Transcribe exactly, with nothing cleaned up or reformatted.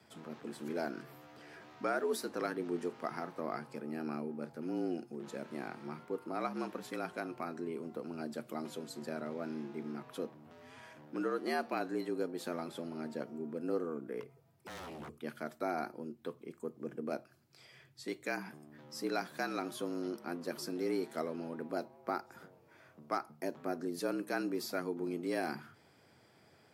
empat puluh sembilan. Baru setelah dibujuk Pak Harto akhirnya mau bertemu, ujarnya. Mahfud malah mempersilahkan Fadli untuk mengajak langsung sejarawan dimaksud. Menurutnya Fadli juga bisa langsung mengajak Gubernur D I Yogyakarta untuk ikut berdebat. Sikah silahkan langsung ajak sendiri kalau mau debat Pak. Pak Ed Fadlizon kan bisa hubungi dia.